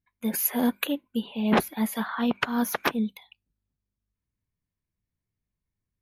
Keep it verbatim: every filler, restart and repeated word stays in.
The circuit behaves as a high-pass filter.